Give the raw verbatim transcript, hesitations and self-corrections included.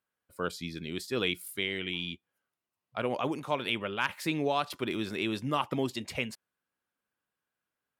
first season. It was still a fairly, I don't, I wouldn't call it a relaxing watch, but it was, it was not the most intense.